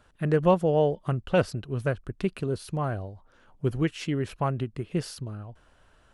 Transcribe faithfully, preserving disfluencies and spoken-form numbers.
and above all unpleasant was that particular smile with which she responded to his smile.